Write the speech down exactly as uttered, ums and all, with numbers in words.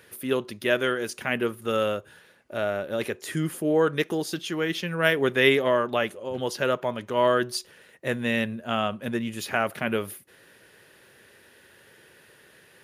field together as kind of the uh, like a two four nickel situation, right? Where they are like almost head up on the guards, and then um, and then you just have kind of